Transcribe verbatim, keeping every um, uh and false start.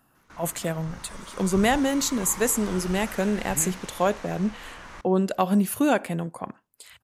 Aufklärung natürlich. Umso mehr Menschen es wissen, umso mehr können ärztlich mhm. betreut werden und auch in die Früherkennung kommen.